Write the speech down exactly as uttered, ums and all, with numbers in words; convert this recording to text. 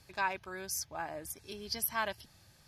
The guy Bruce was, he just had a few